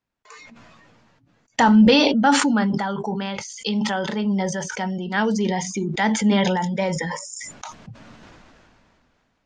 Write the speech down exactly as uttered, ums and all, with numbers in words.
També va fomentar el comerç entre els regnes escandinaus i les ciutats neerlandeses.